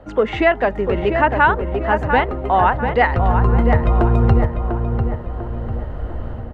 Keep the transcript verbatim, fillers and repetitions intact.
को शेयर करते हुए लिखा था हस्बैंड और डैड।